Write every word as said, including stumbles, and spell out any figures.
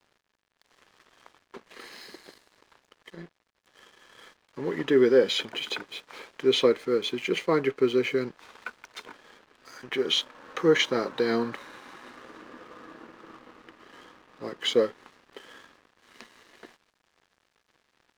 Okay. And what you do with this, I'll just do the side first, is just find your position and just push that down like so.